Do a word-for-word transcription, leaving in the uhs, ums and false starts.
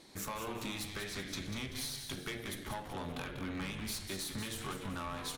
Follow these basic techniques, the biggest problem that remains is misrecognized